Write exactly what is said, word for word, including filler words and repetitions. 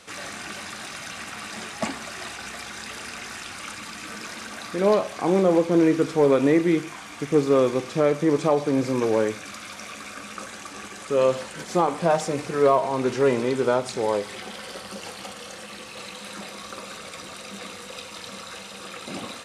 You know what? I'm gonna look underneath the toilet, maybe because uh, the paper towel thing is in the way. So it's not passing through out on the drain. Maybe that's why.